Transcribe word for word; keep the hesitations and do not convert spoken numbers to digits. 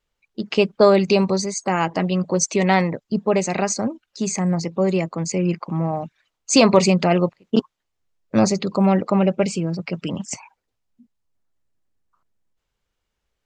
y que todo el tiempo se está también cuestionando y por esa razón quizá no se podría concebir como cien por ciento algo objetivo. No sé tú cómo, cómo lo percibes o qué opinas.